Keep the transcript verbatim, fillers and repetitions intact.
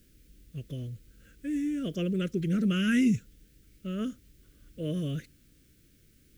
ออกกองเออออกกองแล้วมึงนัดกูกินข้าวทำไมฮะโอ้ย